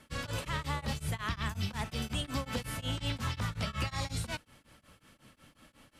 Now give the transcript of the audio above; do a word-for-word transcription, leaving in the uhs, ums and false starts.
Nakaharap sa matinding hugasin. Nagalang sa